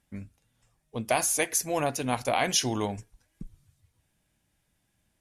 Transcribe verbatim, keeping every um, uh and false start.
Und das sechs Monate nach der Einschulung!